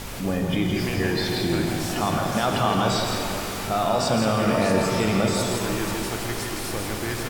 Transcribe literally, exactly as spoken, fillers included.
when Jesus appears to Thomas. Now Thomas, uh, also known as Didymus,